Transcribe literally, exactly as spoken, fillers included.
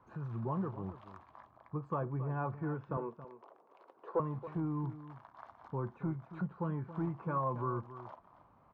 This is wonderful. Looks like we have here some twenty-two or two twenty-three caliber